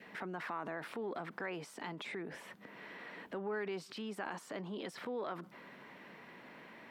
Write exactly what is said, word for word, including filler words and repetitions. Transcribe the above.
from the Father, full of grace and truth. The Word is Jesus, and he is full of